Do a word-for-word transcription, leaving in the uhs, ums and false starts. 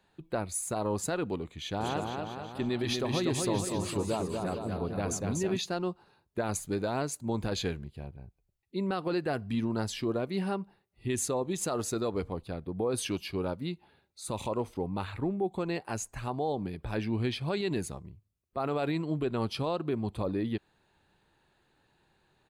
در سراسر بلوک شهر که نوشته های سانسور شده رو در اون با دست می نوشتن و دست به دست منتشر می کردن. این مقاله در بیرون از شوروی هم حسابی سر و صدا به پا کرد و باعث شد شوروی ساخاروف رو محروم بکنه از تمام پژوهش‌های نظامی. بنابراین اون به ناچار به مطالعه